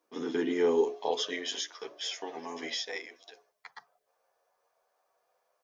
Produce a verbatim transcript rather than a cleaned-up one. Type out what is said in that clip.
The video also uses clips from the movie Saved!